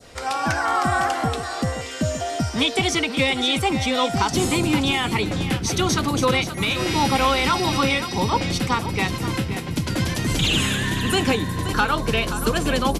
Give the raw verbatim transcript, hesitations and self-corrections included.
日テレシェネックにせんきゅうの歌手デビューにあたり、視聴者投票でメインボーカルを選ぼうというこの企画。前回カラオケでそれぞれの